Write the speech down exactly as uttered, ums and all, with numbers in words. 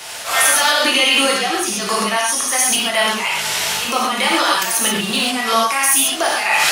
Setelah lebih dari dua jam, si jago merah sukses dipadamkan. Tim pemadam lantas mendinginkan lokasi kebakaran.